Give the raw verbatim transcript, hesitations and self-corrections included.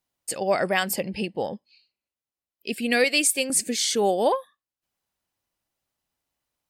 or around certain people. If you know these things for sure,